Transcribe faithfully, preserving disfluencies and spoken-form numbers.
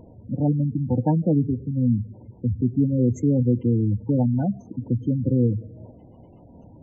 realmente importante, a veces uno este, tiene deseos de que juegan más y que siempre